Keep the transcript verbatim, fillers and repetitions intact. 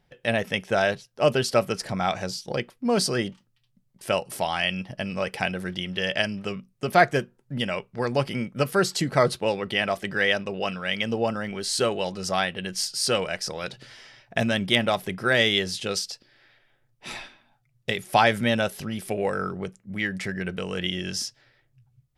And I think that other stuff that's come out has like mostly felt fine and like kind of redeemed it. And the the fact that, you know, we're looking, the first two card spoil were Gandalf the Grey and the One Ring, and the One Ring was so well designed and it's so excellent. And then Gandalf the Grey is just a five mana three four with weird triggered abilities.